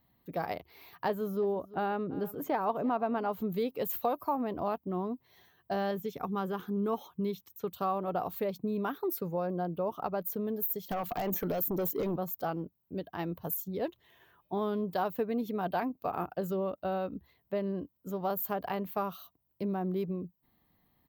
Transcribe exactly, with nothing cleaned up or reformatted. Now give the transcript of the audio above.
geil. Also so, ähm, das ist ja auch immer, wenn man auf dem Weg ist, vollkommen in Ordnung, äh, sich auch mal Sachen noch nicht zu trauen oder auch vielleicht nie machen zu wollen dann doch, aber zumindest sich darauf einzulassen, dass irgendwas dann mit einem passiert. Und dafür bin ich immer dankbar. Also ähm, wenn sowas halt einfach in meinem Leben